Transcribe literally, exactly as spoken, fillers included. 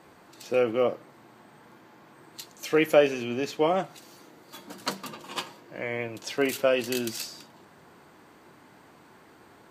So I've got three phases with this wire and three phases